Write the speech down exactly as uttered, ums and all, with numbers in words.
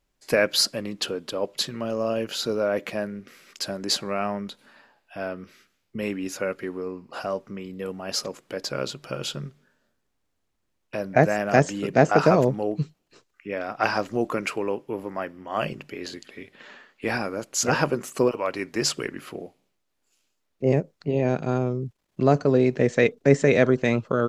steps I need to adopt in my life so that I can turn this around. Um, maybe therapy will help me know myself better as a person, and That's then I'll that's be able. that's I the have goal. more. Yeah, I have more control o- over my mind, basically. Yeah, that's. I Yep. haven't thought about it this way before. Yep. Yeah. Um, luckily they say they say everything for a